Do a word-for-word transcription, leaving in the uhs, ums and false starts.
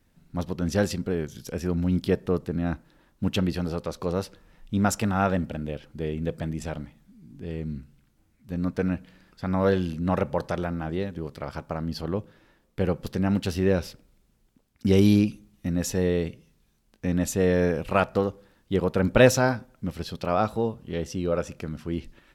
más potencial, siempre he sido muy inquieto, tenía mucha ambición de hacer otras cosas y más que nada de emprender, de independizarme, de, de no tener, o sea, no el no reportarle a nadie, digo, trabajar para mí solo, pero pues tenía muchas ideas. Y ahí, en ese, en ese rato, llegó otra empresa, me ofreció trabajo y ahí sí, ahora sí que me fui